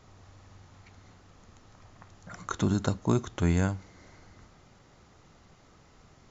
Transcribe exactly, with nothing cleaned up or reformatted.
кто ты такой кто я